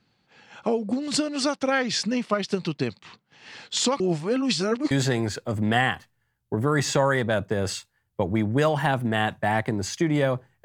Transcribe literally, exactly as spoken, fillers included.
Alguns anos atrás, nem faz tanto tempo. Só o Musings of Matt. We're very sorry about this, but we will have Matt back in the studio